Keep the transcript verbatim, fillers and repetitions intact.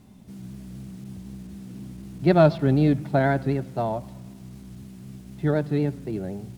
Give us renewed clarity of thought, purity of feeling,